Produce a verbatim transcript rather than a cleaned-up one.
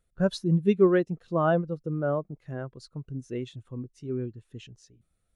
Perhaps the invigorating climate of the mountain camp was compensation for material deficiency.